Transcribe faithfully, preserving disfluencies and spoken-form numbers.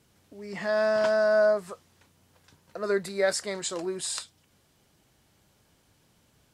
We have another D S game, just a loose